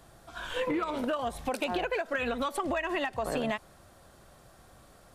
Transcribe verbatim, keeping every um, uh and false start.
Los dos, porque quiero que los prueben. Los dos son buenos en la cocina.